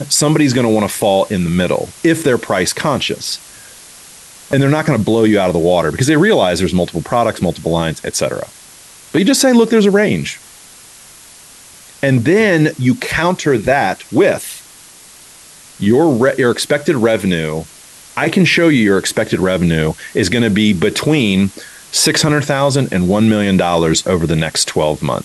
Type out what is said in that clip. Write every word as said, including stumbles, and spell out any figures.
somebody's going to want to fall in the middle if they're price conscious. And they're not going to blow you out of the water because they realize there's multiple products, multiple lines, et cetera. But you just say, look, there's a range. And then you counter that with your re- your expected revenue. I can show you your expected revenue is going to be between six hundred thousand dollars and one million dollars over the next twelve months.